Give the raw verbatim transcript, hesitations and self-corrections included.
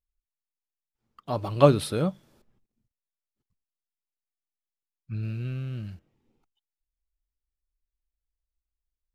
아, 망가졌어요? 음.